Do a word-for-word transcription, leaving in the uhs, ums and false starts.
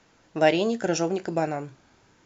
варенье крыжовник и банан